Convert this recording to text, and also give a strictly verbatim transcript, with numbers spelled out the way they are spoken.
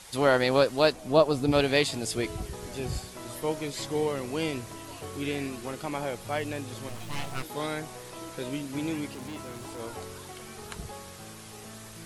Where I mean, what what what was the motivation this week? Just, just focus, score, and win. We didn't want to come out here fighting, and just want to have fun because we, we knew we could beat them. So.